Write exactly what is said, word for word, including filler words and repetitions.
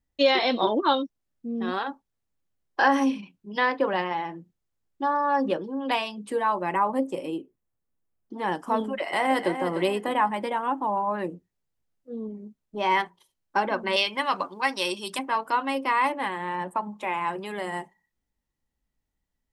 Kia em ổn không? Ừ. Đó. Ê, nói chung là nó vẫn đang chưa đâu vào đâu hết chị, nên là thôi cứ Ừ. để từ từ đi, tới đâu hay tới đó thôi. Ừ. Dạ. Ở đợt này nếu mà bận quá vậy thì chắc đâu có mấy cái mà phong trào như là